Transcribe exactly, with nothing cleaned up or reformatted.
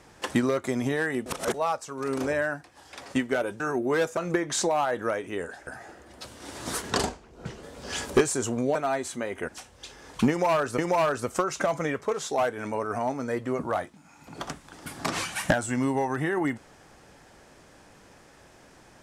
You look in here, you've got lots of room there. You've got a door with one big slide right here. This is one ice maker. Newmar is, the, Newmar is the first company to put a slide in a motorhome, and they do it right. As we move over here, we